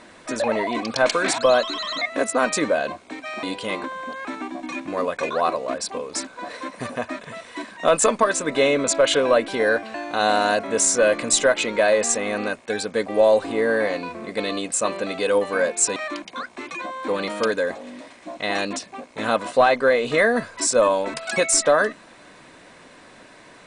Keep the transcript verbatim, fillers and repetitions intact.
is when you're eating peppers, but it's not too bad. You can't... More like a waddle, I suppose. On some parts of the game, especially like here, uh, this uh, construction guy is saying that there's a big wall here and you're going to need something to get over it so you don't go any further. And you have a flag right here, so hit start.